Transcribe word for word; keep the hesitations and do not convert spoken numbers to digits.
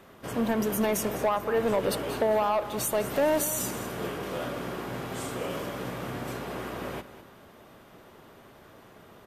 Sometimes it's nice and cooperative and it'll just pull out just like this.